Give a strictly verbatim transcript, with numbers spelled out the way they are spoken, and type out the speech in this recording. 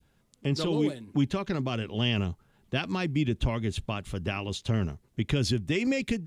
And the so we, we're talking about Atlanta. That might be the target spot for Dallas Turner. Because if they make a